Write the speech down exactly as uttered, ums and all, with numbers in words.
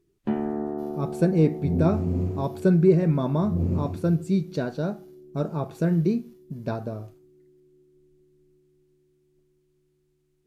Option A पिता, option B है मामा, option C चाचा और ऑप्शन डी दादा।